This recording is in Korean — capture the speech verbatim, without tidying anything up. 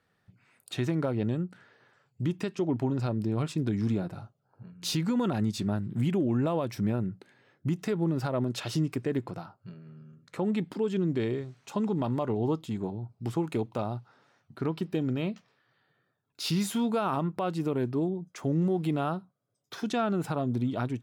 제 생각에는 밑에 쪽을 보는 사람들이 훨씬 더 유리하다. 음. 지금은 아니지만 위로 올라와 주면 밑에 보는 사람은 자신 있게 때릴 거다. 음. 경기 풀어지는데 천군만마를 얻었지 이거. 무서울 게 없다. 그렇기 때문에 지수가 안 빠지더라도 종목이나 투자하는 사람들이 아주